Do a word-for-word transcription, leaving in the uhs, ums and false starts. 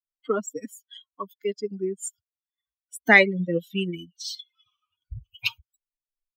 process of getting this style in the village.